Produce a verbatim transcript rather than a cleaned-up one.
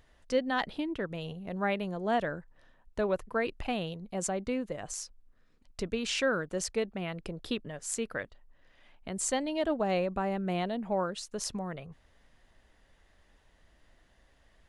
did not hinder me in writing a letter, though with great pain, as I do this. To be sure, this good man can keep no secret, and sending it away by a man and horse this morning.